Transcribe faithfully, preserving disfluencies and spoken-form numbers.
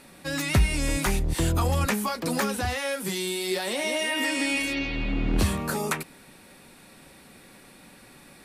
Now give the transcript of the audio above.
I wanna fuck the ones I envy, I envy.